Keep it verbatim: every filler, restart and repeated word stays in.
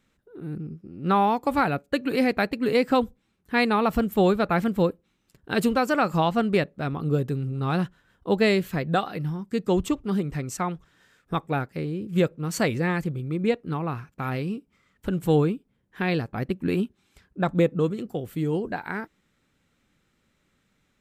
nó có phải là tích lũy hay tái tích lũy hay không, hay nó là phân phối và tái phân phối. À, chúng ta rất là khó phân biệt, và mọi người từng nói là ok, phải đợi nó cái cấu trúc nó hình thành xong, hoặc là cái việc nó xảy ra thì mình mới biết nó là tái phân phối hay là tái tích lũy. Đặc biệt đối với những cổ phiếu đã